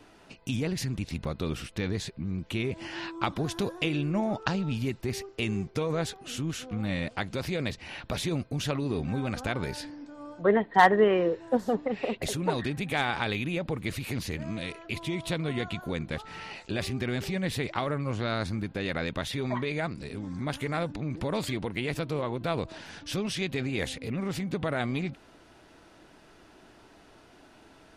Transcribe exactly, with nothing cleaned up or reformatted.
Y ya les anticipo a todos ustedes que ha puesto el no hay billetes en todas sus eh, actuaciones. Pasión, un saludo, muy buenas tardes. Buenas tardes. Es una auténtica alegría porque, fíjense, estoy echando yo aquí cuentas. Las intervenciones, eh, ahora nos las detallará, de Pasión Vega, eh, más que nada por ocio, porque ya está todo agotado. Son siete días en un recinto para mil